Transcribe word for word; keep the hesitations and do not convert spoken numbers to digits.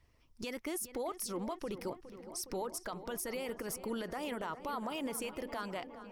எனக்கு ஸ்போர்ட்ஸ் ரொம்ப பிடிக்கும். ஸ்போர்ட்ஸ் கம்பல்சரியா இருக்கிற ஸ்கூல்ல தான் என்னோட அப்பா அம்மா என்ன சேர்த்திருக்காங்க.